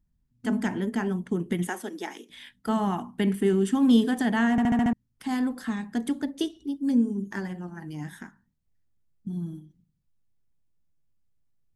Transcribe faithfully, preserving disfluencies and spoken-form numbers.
จำกัดเรื่องการลงทุนเป็นซะส่วนใหญ่ ก็เป็นฟิลช่วงนี้ก็จะได้แค่ลูกค้ากระจุกกระจิกนิดนึงอะไรประมาณเนี้ยค่ะอืม